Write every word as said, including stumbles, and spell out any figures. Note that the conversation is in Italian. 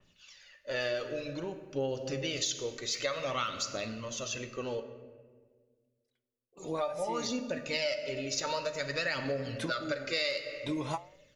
eh, un gruppo tedesco che si chiamano Rammstein, non so se li conosco. Uh, famosi sì. Perché li siamo andati a vedere a Monza, tu, perché tu